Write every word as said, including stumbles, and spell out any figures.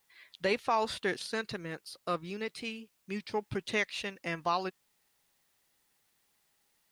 They fostered sentiments of unity, mutual protection, and volunteerism.